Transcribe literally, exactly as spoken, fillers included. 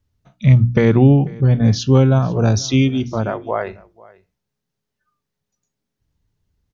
en Perú, Venezuela, Brasil y Paraguay.